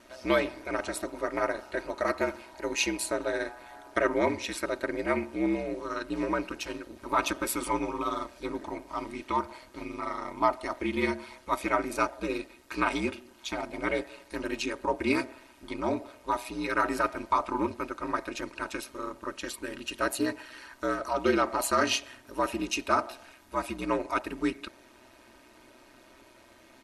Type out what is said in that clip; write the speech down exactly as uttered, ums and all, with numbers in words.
Noi, în această guvernare tehnocrată, reușim să le preluăm și să le terminăm unul din momentul ce va începe sezonul de lucru anul viitor, în martie-aprilie, va fi realizat de C N A I R, C A D N R, în regie proprie. Din nou, va fi realizat în patru luni, pentru că nu mai trecem prin acest proces de licitație. Al doilea pasaj va fi licitat, va fi din nou atribuit